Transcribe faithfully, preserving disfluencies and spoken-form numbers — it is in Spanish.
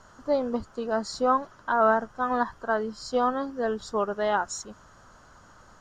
Sus áreas de investigación abarcan las tradiciones del sur de Asia.